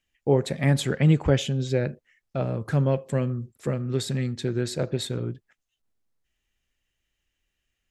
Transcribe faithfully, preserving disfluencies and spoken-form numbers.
or to answer any questions that uh, come up from, from listening to this episode.